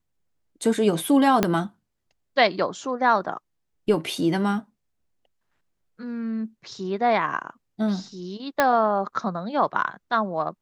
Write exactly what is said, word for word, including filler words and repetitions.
就是有塑料的吗？对，有塑料的。有皮的吗？嗯，皮的呀，嗯，皮的可能有吧，但我